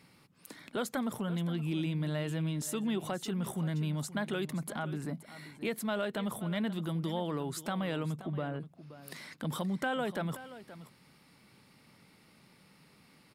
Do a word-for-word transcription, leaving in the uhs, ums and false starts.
לא סתם מחוננים רגילים, אלא איזה מין סוג מיוחד של מחוננים. אסנת לא התמצאה בזה. היא עצמה לא הייתה מחוננת וגם דרור לא, הוא סתם היה לא מקובל. גם חמותה לא הייתה מחוננת.